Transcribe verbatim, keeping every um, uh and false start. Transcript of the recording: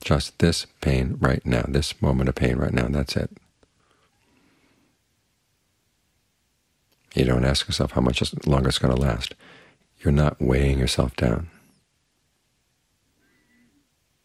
Just this pain right now, this moment of pain right now, and that's it. You don't ask yourself how much longer it's going to last. You're not weighing yourself down.